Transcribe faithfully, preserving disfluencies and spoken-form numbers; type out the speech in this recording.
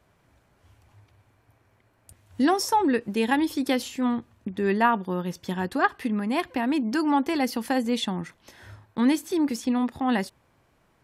L'ensemble des ramifications de l'arbre respiratoire pulmonaire permet d'augmenter la surface d'échange. On estime que si l'on prend la